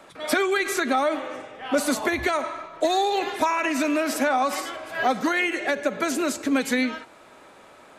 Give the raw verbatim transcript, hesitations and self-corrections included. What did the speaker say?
Two weeks ago, Mister Speaker, all parties in this House agreed at the Business Committee